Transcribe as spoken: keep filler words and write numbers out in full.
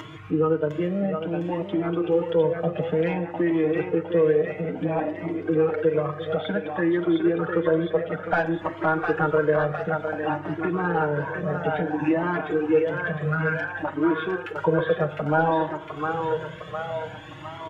Isole d'Abiene, stiamo ottenendo tutto afferente rispetto alla situazione che io diría nuestro país porque es tan importante, tan relevante. El tema de seguridad, seguridad internacional, cómo se ha transformado, transformado, transformado.